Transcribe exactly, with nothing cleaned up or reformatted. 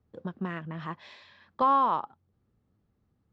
เยอะมากๆนะคะก็